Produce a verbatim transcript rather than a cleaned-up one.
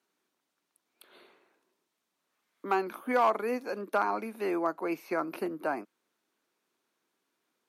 Mae'n chwiorydd yn dal i fyw a gweithio yn Llundain.